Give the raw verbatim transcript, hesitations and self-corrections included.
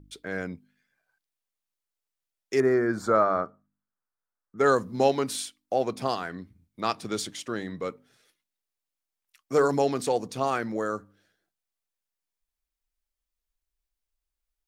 And it is, uh, there are moments all the time, not to this extreme, but there are moments all the time where